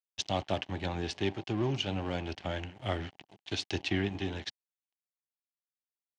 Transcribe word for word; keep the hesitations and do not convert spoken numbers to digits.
It's not Doctor McGillney Estate, but the roads in and around the town are just deteriorating to the next.